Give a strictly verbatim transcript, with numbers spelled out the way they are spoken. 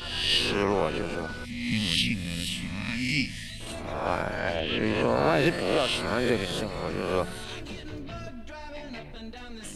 失落就是性的权益。哎，就是说还是比较喜欢这个生活，就是说。